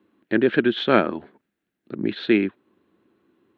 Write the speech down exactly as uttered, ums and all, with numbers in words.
And if it is so, let me see,